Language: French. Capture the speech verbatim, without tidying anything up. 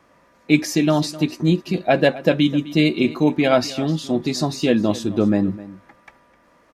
Excellence technique, adaptabilité et coopération sont essentielles dans ce domaine.